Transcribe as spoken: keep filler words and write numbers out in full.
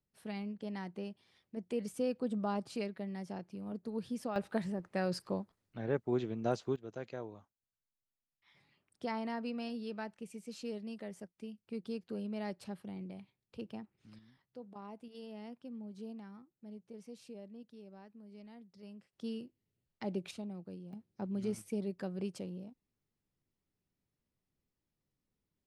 Friend के नाते मैं तेरे से कुछ बात शेयर करना चाहती हूँ और तू ही सॉल्व कर सकता है उसको। अरे पूछ, बिंदास पूछ, बता क्या हुआ। क्या है ना, अभी मैं ये बात किसी से शेयर नहीं कर सकती क्योंकि एक तू ही मेरा अच्छा फ्रेंड है। ठीक है। हम्म। तो बात ये है कि मुझे ना, मैंने तेरे से शेयर नहीं की ये बात, मुझे ना ड्रिंक की एडिक्शन हो गई है। अब मुझे हम्म। इससे रिकवरी चाहिए।